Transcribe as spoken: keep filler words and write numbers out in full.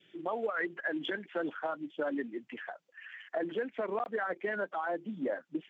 موعد الجلسة الخامسة للانتخاب. الجلسة الرابعة كانت عادية